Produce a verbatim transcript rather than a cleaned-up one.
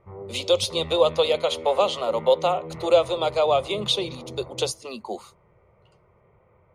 Widocznie była to jakaś poważna robota, która wymagała większej liczby uczestników.